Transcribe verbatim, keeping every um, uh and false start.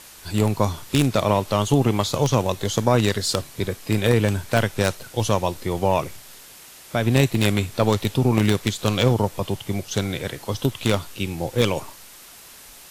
jonka pinta-alaltaan suurimmassa osavaltiossa Bayerissa pidettiin eilen tärkeät osavaltiovaalit. Päivi Neitiniemi tavoitti Turun yliopiston Eurooppa-tutkimuksen erikoistutkija Kimmo Elon.